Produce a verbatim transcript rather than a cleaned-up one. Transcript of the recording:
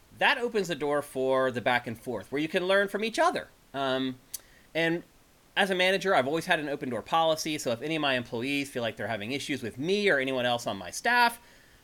that opens the door for the back and forth, where you can learn from each other. Um, and as a manager, I've always had an open door policy, so if any of my employees feel like they're having issues with me or anyone else on my staff,